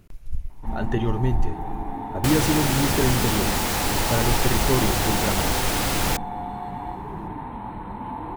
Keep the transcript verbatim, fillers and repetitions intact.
Anteriormente, había sido ministro del Interior para los territorios de Ultramar.